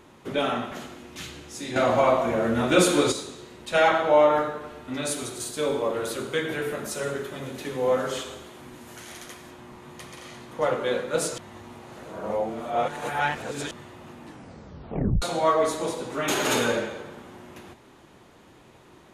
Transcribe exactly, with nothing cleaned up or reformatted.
We're done. See how hot they are. Now this was tap water and this was distilled water. Is there a big difference there between the two waters? Quite a bit. This uh, water we're supposed to drink in the day.